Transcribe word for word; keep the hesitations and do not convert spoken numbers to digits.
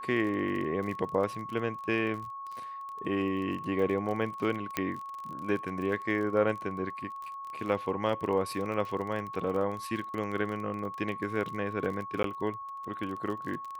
que a mi papá simplemente eh, llegaría un momento en el que le tendría que dar a entender que, que la forma de aprobación o la forma de entrar a un círculo, a un gremio, no, no tiene que ser necesariamente el alcohol, porque yo creo que